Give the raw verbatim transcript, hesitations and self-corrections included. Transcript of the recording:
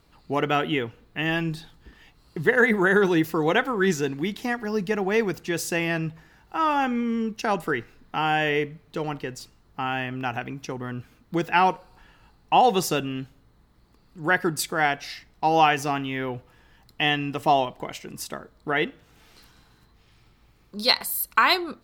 What about you? And very rarely, for whatever reason, we can't really get away with just saying, oh, I'm child-free. I don't want kids. I'm not having children. Without all of a sudden, record scratch, all eyes on you, and the follow-up questions start, right? Yes. I'm